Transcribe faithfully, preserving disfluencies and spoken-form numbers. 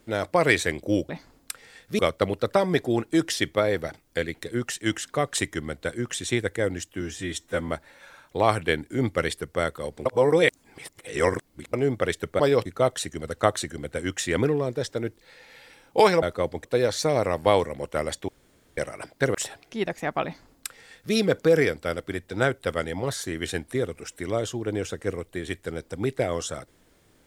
nämä parisen kuukautta, mutta tammikuun yksi päivä, eli yksi yksi kaksikymmentäyksi, siitä käynnistyy siis tämä Lahden ympäristöpääkaupunki. Ei ole ympäristöpääkaupunki kaksikymmentä kaksikymmentäyksi, ja minulla on tästä nyt ohjelmapääkaupunkittaja Saara Vauramo täällä studiovieraana. Terveisiä. Kiitoksia paljon. Viime perjantaina piditte näyttävän ja massiivisen tiedotustilaisuuden, jossa kerrottiin sitten, että mitä on saatu